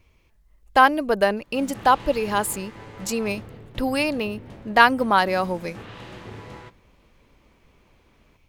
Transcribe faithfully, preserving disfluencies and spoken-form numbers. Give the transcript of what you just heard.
ਤਨ-ਬਦਨ ਇੰਜ ਤਪ ਰਿਹਾ ਸੀ, ਜਿਵੇਂ ਠੂਏਂ ਨੇ ਡੰਗ ਮਾਰਿਆ ਹੋਵੇ.